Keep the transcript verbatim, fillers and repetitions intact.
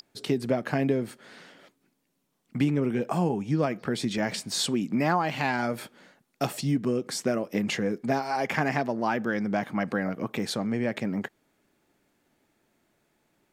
kids about kind of being able to go, oh, you like Percy Jackson, sweet. Now I have a few books that'll interest. That I kind of have a library in the back of my brain. Like, okay, so maybe I can